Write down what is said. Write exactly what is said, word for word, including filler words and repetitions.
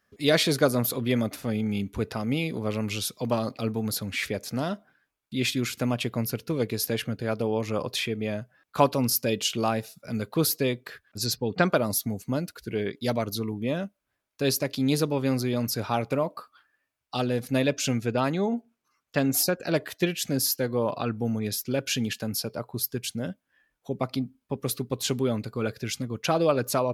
Ja się zgadzam z obiema twoimi płytami. Uważam, że oba albumy są świetne. Jeśli już w temacie koncertówek jesteśmy, to ja dołożę od siebie Cotton Stage Live and Acoustic, zespołu Temperance Movement, który ja bardzo lubię. To jest taki niezobowiązujący hard rock, ale w najlepszym wydaniu. Ten set elektryczny z tego albumu jest lepszy niż ten set akustyczny. Chłopaki po prostu potrzebują tego elektrycznego czadu, ale cała